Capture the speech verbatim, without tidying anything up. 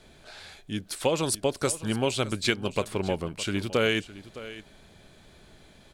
I tworząc podcast nie można być jednoplatformowym, czyli tutaj